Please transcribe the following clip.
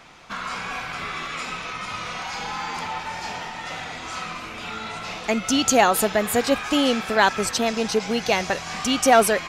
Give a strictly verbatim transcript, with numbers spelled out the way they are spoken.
And details have been such a theme throughout this championship weekend, but details are